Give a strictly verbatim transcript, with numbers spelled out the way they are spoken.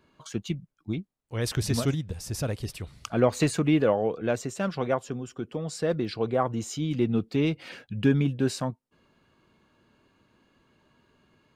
ce type... Oui. Ouais, est-ce que c'est Moi, solide? C'est ça la question. Alors, c'est solide. Alors là, c'est simple. Je regarde ce mousqueton, Seb, et je regarde ici, il est noté deux mille deux cent